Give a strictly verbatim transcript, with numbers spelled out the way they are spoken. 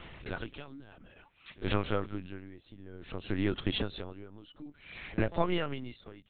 Larry Karlhammer. Jean-Charles Dölzsch, lui aussi, le chancelier autrichien, s'est rendu à Moscou. La première ministre